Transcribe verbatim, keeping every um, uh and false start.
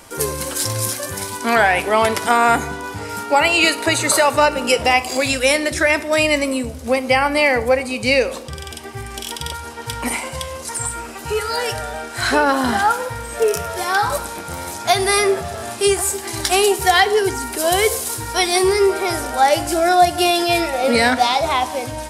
Alright, Rowan, uh, why don't you just push yourself up and get back? Were you in the trampoline and then you went down there, or what did you do? He like, he fell, he fell, and then he's, and he thought he was good, but then his legs were like getting in, and yeah. that happened.